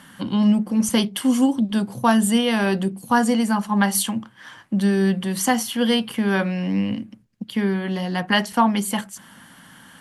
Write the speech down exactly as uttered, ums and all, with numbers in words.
On nous conseille toujours de croiser, euh, de croiser les informations, de, de s'assurer que, euh, que la, la plateforme est certifiée